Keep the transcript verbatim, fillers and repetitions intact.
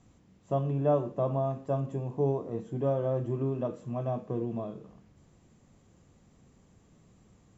Sang Nila Utama, Chan Chang How and Sundarajulu Lakshmana Perumal